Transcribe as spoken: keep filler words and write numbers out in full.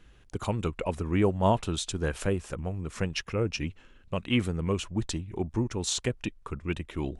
The conduct of the real martyrs to their faith among the French clergy, not even the most witty or brutal sceptic could ridicule.